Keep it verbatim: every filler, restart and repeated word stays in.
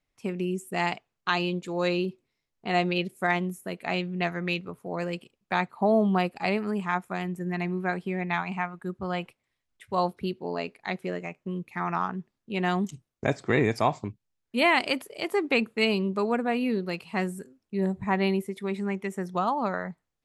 activities that I enjoy, and I made friends like I've never made before. Like back home, like I didn't really have friends, and then I moved out here and now I have a group of like twelve people like I feel like I can count on, you know? That's great. That's awesome. Yeah, it's it's a big thing. But what about you? Like has you have had any situation like this as well or